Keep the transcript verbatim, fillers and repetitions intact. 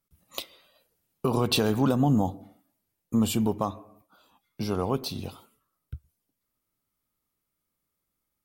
Retirez-vous l'amendement ? Monsieur Baupin ? Je le retire.